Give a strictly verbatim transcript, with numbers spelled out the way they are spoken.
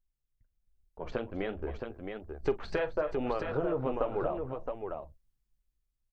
constantemente, constantemente, se processa uma renovação moral.